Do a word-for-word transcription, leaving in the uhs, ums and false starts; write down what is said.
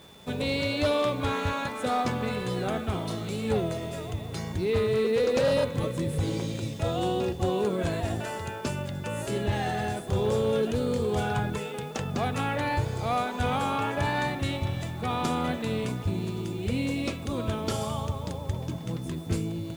Ni yóò máa tọ́ mi lọ́nà yìí o, mo ti fi gbogbo rẹ̀ sílẹ̀ f'Olúwa mi. Ọ̀nà rẹ̀, ọ̀nà rẹ̀ nìkan ni kì í kùnà. Mo ti fi